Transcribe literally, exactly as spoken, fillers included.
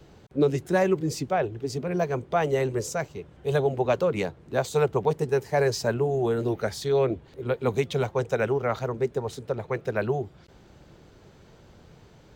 Nos distrae lo principal, lo principal es la campaña, es el mensaje, es la convocatoria. Ya son las propuestas de trabajar en salud, en educación, lo, lo que he dicho en las cuentas de la luz, rebajaron veinte por ciento en las cuentas de la luz.